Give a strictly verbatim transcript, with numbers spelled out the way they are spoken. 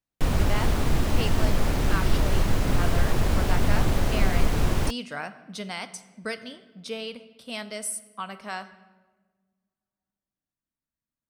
Beth, Caitlin, Ashley, Heather, Rebecca, Erin, Deidre, Jeanette, Brittany, Jade, Candace, Annika,